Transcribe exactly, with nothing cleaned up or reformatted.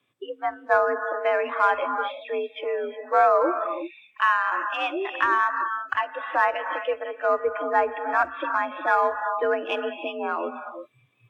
even though it's a very hard industry to grow um, in, um, I decided to give it a go because I do not see myself doing anything else.